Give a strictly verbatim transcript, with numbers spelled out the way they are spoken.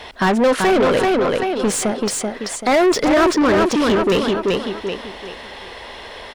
I've no family, family, he said, he said, and enough money to keep me.